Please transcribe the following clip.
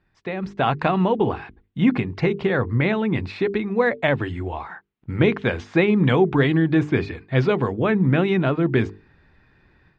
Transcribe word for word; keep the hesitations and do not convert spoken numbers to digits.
Stamps dot com mobile app. You can take care of mailing and shipping wherever you are. Make the same no-brainer decision as over one million other businesses.